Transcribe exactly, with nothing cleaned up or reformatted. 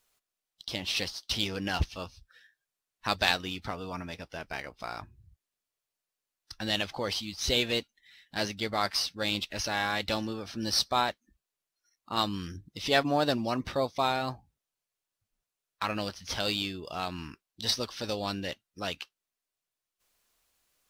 Can't stress to you enough of how badly you probably want to make up that backup file. And then of course you'd save it as a Gearbox Range S I I. Don't move it from this spot. Um, if you have more than one profile, I don't know what to tell you. Um, just look for the one that like